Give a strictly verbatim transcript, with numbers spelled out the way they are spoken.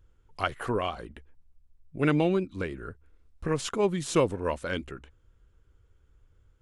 I cried, when a moment later Praskovy Sovorov entered.